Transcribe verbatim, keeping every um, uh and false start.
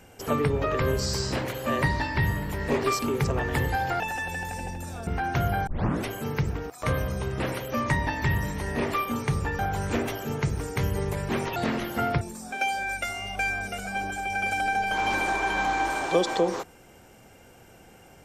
अभी वो टेनिस है और जिसकी चलाना है। दोस्तों